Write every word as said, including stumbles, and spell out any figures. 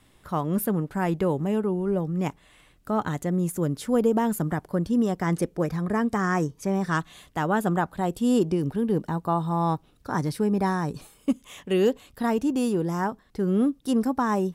ของสมุนไพรโดไม่รู้ล้มเนี่ยก็อาจจะมีส่วนช่วยได้บ้างสำหรับคนที่มีอาการเจ็บป่วยทางร่างกายใช่ไหมคะแต่ว่าสำหรับใครที่ดื่มเครื่องดื่มแอลกอฮอล์ก็อาจจะช่วยไม่ได้ หรือใครที่ดีอยู่แล้วถึงกินเข้าไป